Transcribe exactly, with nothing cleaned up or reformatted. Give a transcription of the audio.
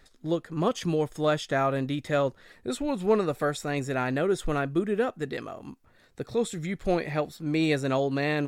look much more fleshed out and detailed. This was one of the first things that I noticed when I booted up the demo. The closer viewpoint helps me as an old man